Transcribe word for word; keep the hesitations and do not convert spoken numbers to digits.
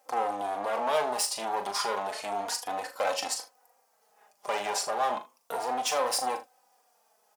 полную нормальность его душевных и умственных качеств. По ее словам, замечалось некоторое